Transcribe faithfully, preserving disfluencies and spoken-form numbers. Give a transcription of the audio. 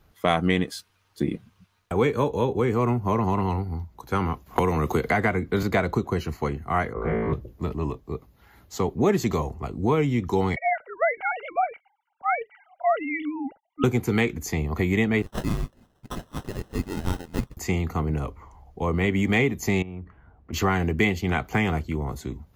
five minutes. See you. Wait, oh, oh, wait, hold on, hold on, hold on, hold on. Tell me, hold on real quick. I got a, I just got a quick question for you. All right, okay, look, look, look, look, look. So where did you go? Like, where are you going? Looking to make the team. Okay, you didn't make the team coming up. Or maybe you made the team, but you're on the bench, you're not playing like you want to.